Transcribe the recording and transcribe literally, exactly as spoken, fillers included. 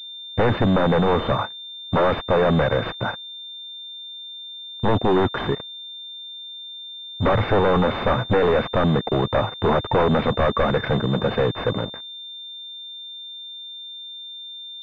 Ensimmäinen osa maasta ja merestä. Luku yksi. Barcelonassa neljäs tammikuuta tuhatkolmesataakahdeksankymmentäseitsemän.